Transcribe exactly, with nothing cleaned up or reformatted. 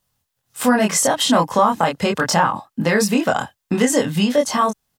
For an exceptional cloth like paper towel, there's Viva. Visit Viva Towels.